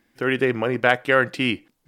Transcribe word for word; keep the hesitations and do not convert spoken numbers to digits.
thirty-day money-back guarantee.